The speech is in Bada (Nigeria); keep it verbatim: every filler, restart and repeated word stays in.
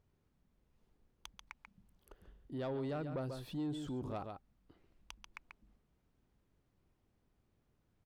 Yau yak bas fin sura.